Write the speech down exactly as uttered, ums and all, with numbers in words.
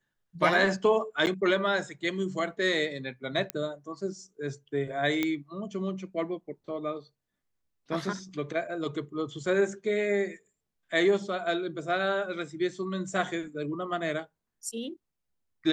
Para Ya. esto hay un problema de sequía muy fuerte en el planeta, entonces este, hay mucho, mucho polvo por todos lados. Ajá. Entonces lo que, lo que lo sucede es que ellos al empezar a recibir esos mensajes de alguna manera, Sí.